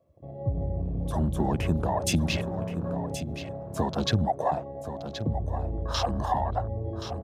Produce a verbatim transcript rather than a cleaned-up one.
从昨天到今天，走得这么快，走得这么快，很好了，很